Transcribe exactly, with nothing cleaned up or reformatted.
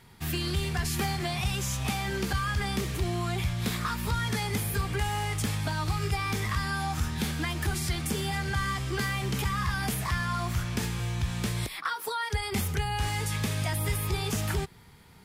Viel lieber schwimme ich im warmen Pool. Aufräumen ist so blöd, warum denn auch? Mein Kuscheltier mag mein Chaos auch. Aufräumen ist blöd, das ist nicht cool.